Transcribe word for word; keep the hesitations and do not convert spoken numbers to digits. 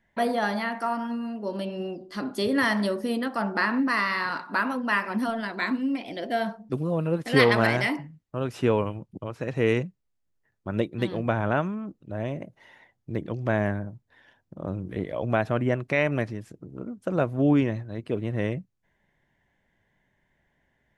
Bây giờ nha, con của mình thậm chí là nhiều khi nó còn bám bà bám ông bà còn hơn là bám mẹ nữa cơ. Đúng rồi, nó được Nó chiều lạ vậy mà, đấy. nó được chiều nó sẽ thế, mà nịnh nịnh ông Ừ. bà lắm đấy, nịnh ông bà. Ờ, để ông bà cho đi ăn kem này thì rất, rất là vui này đấy, kiểu như thế.